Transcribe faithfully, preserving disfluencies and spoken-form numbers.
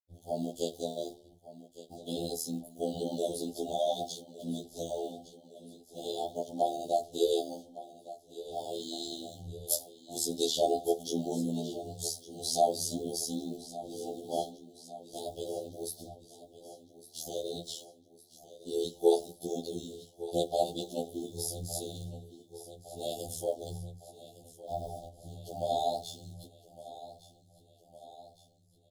Vamos pegar, bem assim como um mouse em tomate, pimentão, é a porta-banha da terra. Aí você deixar um pouco de molho no, no salzinho assim, ela pegar um gosto diferente. E aí corta tudo e prepara bem tranquilo, sem ser, né, refoga tomate.